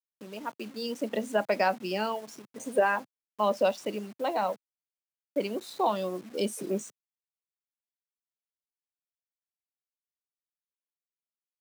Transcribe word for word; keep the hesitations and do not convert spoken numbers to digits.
bem rapidinho, sem precisar pegar avião, sem precisar... Nossa, eu acho que seria muito legal. Seria um sonho esse... esse...